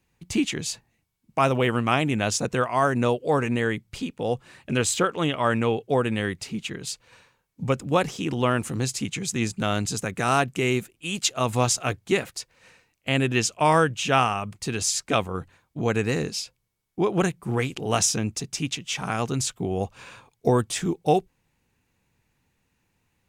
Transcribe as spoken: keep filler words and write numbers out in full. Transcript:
teachers. By the way, reminding us that there are no ordinary people, and there certainly are no ordinary teachers. But what he learned from his teachers, these nuns, is that God gave each of us a gift, and it is our job to discover what it is. What, what a great lesson to teach a child in school, or to open